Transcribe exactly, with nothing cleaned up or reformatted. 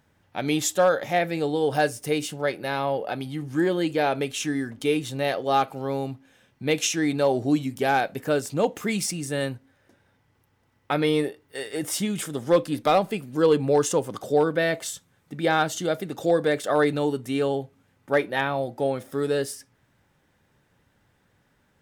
I mean, start having a little hesitation right now. I mean, you really got to make sure you're gauging that locker room. Make sure you know who you got, because no preseason, I mean, it's huge for the rookies, but I don't think really more so for the quarterbacks, to be honest with you. I think the quarterbacks already know the deal right now going through this.